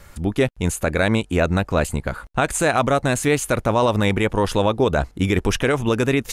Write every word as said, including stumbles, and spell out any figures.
в Фейсбуке, Инстаграме и Одноклассниках. Акция «Обратная связь» стартовала в ноябре прошлого года. Игорь Пушкарев благодарит